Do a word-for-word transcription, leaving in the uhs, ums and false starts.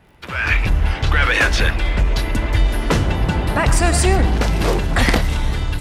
Back. Grab a headset. Back so soon?